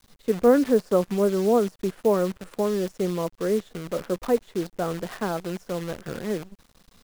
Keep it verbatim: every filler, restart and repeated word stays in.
She burned herself more than once before in performing the same operation, but her pipe she was bound to have, and so met her end.